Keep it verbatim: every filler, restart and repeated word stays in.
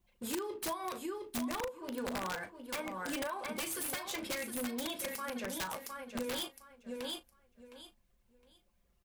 You don't, you don't know who you are. Who you and, are. you know, and this ascension period, you need to find yourself. You need, you need, you need.